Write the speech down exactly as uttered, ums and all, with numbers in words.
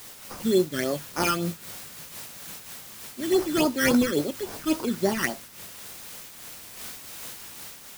Hugo, um, this is all brand new. What the fuck is that?